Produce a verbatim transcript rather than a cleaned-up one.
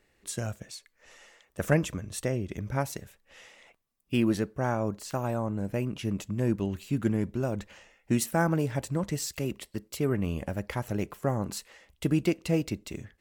surface. The Frenchman stayed impassive. He was a proud scion of ancient noble Huguenot blood, whose family had not escaped the tyranny of a Catholic France to be dictated to